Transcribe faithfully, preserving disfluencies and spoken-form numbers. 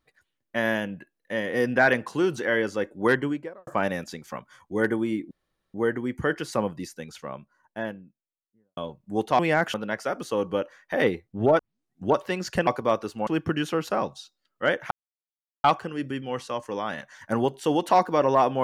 And and that includes areas like, where do we get our financing from? Where do we where do we purchase some of these things from? And you know, we'll talk reaction on the next episode, but hey, what what things can we talk about this more? We produce ourselves, right? How, how can we be more self-reliant? And we'll so we'll talk about a lot more